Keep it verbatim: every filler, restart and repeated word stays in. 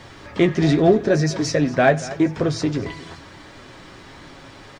entre outras especialidades e procedimentos.